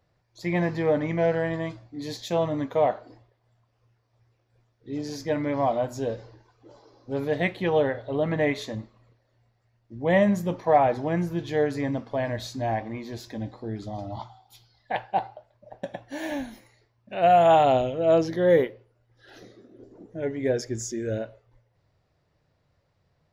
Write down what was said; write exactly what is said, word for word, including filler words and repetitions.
Is he gonna do an emote or anything? He's just chilling in the car. He's just gonna move on. That's it. The vehicular elimination wins the prize, wins the jersey and the planner snack, and he's just gonna cruise on and off. Ah, that was great. I hope you guys could see that.